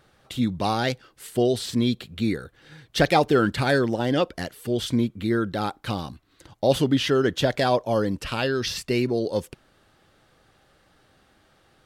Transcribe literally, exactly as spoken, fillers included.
You buy Full Sneak Gear. Check out their entire lineup at full sneak gear dot com. Also be sure to check out our entire stable of